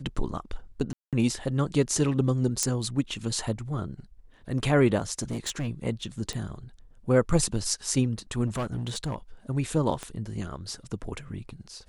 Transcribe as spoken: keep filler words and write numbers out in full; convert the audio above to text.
to pull up, but the ponies had not yet settled among themselves which of us had won, and carried us to the extreme edge of the town, where a precipice seemed to invite them to stop, and we fell off into the arms of the Puerto Ricans.